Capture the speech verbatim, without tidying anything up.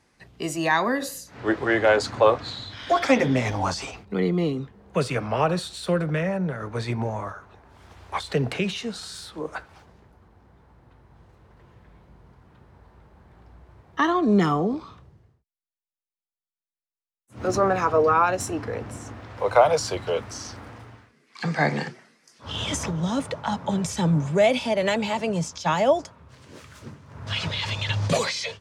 Is he ours? Were, were you guys close? What kind of man was he? What do you mean? Was he a modest sort of man, or was he more ostentatious? I don't know. Those women have a lot of secrets. What kind of secrets? I'm pregnant. He is loved up on some redhead and I'm having his child? I am having an abortion.